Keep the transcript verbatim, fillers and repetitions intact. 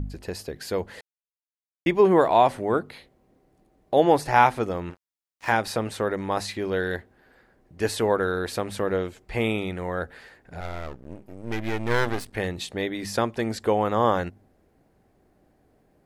statistics. So people who are off work, almost half of them have some sort of muscular disorder or some sort of pain, or uh, maybe a nerve is pinched, maybe something's going on.